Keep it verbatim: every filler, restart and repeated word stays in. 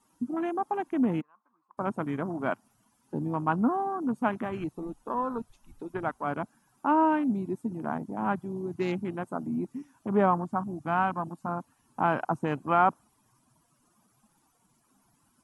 un problema para que me dieran permiso para salir a jugar. Entonces mi mamá, no, no salga ahí, solo todos los chiquitos de la cuadra. Ay, mire señora, ayude, déjela salir, vamos a jugar, vamos a, a hacer rap.